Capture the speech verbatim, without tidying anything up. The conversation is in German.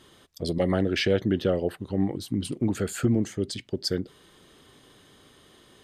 Also bei meinen Recherchen bin ich ja darauf gekommen, es müssen ungefähr fünfundvierzig Prozent